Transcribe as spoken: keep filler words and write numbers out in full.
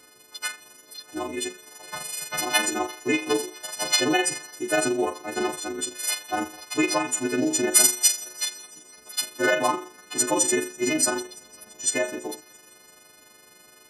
No music. Uh, and now, we will. The letter, it doesn't work, I don't know for some reason. Um, we tried with the multimeter. The red one is a positive, is inside. Just carefully for.